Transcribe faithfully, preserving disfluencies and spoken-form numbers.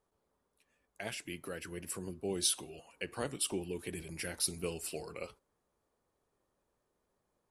Ashby graduated from the Boys School, a private school located in Jacksonville, Florida.